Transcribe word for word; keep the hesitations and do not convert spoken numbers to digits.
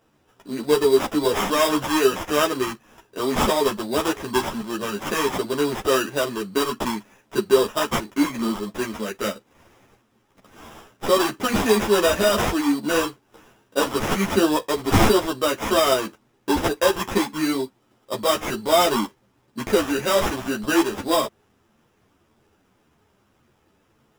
whether it was through astrology or astronomy, and we saw that the weather conditions were going to change, so when they would start having the ability to build huts and igloos and things like that. So the appreciation that I have for you, men, as the future of the Silverback tribe, is to educate you about your body, because your health is your greatest wealth.